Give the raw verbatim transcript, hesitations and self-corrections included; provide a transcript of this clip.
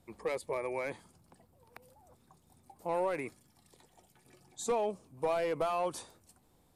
Impressed, by the way. Alrighty. So, by about